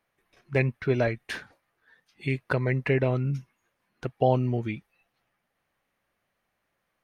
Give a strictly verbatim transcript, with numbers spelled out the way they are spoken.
Then Twilight, he commented on the Pawn movie.